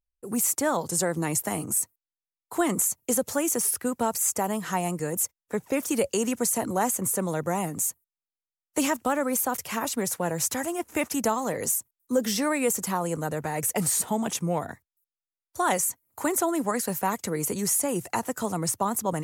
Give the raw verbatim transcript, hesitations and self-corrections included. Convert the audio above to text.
we still deserve nice things. Quince is a place to scoop up stunning high-end goods for fifty to eighty percent less than similar brands. They have buttery soft cashmere sweaters starting at fifty dollars, luxurious Italian leather bags, and so much more. Plus, Quince only works with factories that use safe, ethical, and responsible manufacturing.